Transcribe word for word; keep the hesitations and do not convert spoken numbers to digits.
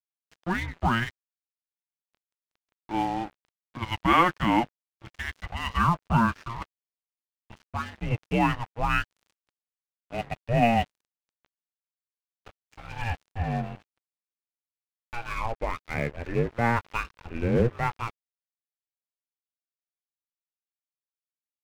Queen break, uh, as a backup, in case you lose air pressure, the spring will apply the brake on the bus through the, uh,